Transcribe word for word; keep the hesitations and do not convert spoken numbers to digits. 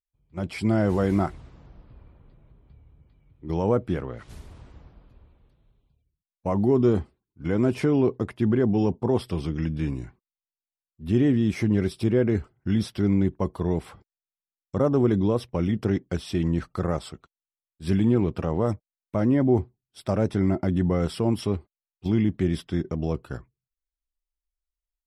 Ночная война. Глава первая. Погода для начала октября была просто загляденье. Деревья еще не растеряли лиственный покров. Радовали глаз палитрой осенних красок. Зеленела трава, по небу, старательно огибая солнце, плыли перистые облака.